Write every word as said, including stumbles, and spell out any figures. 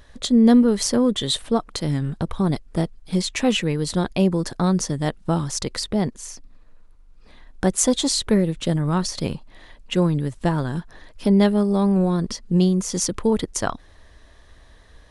Such a number of soldiers flocked to him upon it that his treasury was not able to answer that vast expense. But such a spirit of generosity, joined with valor, can never long want means to support itself.